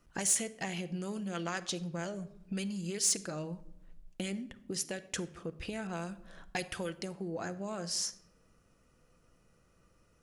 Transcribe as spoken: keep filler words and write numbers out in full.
I said I had known her lodging well many years ago, and with that to prepare her, I told her who I was.